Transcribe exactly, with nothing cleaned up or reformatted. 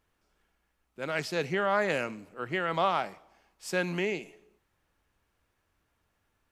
Then I said, here I am, or here am I, send me.